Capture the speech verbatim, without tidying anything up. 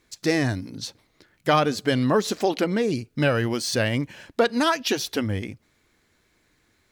stands. God has been merciful to me, Mary was saying, but not just to me.